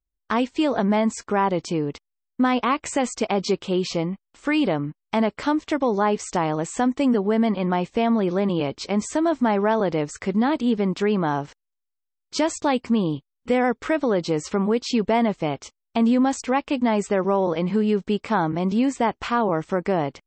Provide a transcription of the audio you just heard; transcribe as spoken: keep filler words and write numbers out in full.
I feel immense gratitude. My access to education, freedom, and a comfortable lifestyle is something the women in my family lineage and some of my relatives could not even dream of. Just like me, there are privileges from which you benefit, and you must recognize their role in who you've become and use that power for good.